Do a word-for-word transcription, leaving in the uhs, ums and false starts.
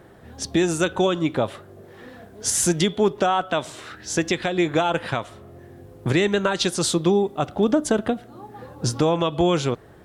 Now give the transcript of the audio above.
спецзаконников, с депутатов, с этих олигархов. Время начаться суду откуда, церковь? С Дома Божьего.